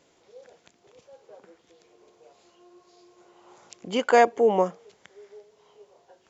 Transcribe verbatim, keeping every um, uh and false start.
дикая пума